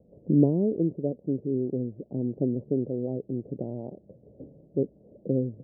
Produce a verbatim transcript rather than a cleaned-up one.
My introduction to you was um, from the single Light into Dark, which is